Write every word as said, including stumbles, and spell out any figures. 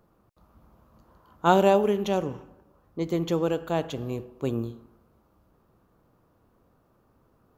Agra uren jaro ne tenche wara ka chenge penyi